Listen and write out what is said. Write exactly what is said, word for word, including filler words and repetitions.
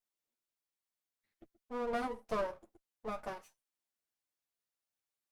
もうなんと、なんか、